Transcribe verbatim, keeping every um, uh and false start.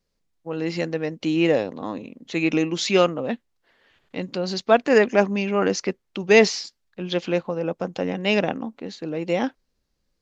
como le decían, de mentira, ¿no? Y seguir la ilusión, ¿no ve? Entonces, parte del Black Mirror es que tú ves el reflejo de la pantalla negra, ¿no? Que es la idea.